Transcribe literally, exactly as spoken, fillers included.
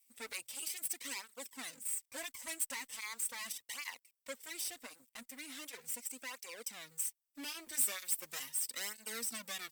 For vacations to come with Quince, go to quince.com slash pack for free shipping and three hundred sixty-five day returns. Mom deserves the best, and there's no better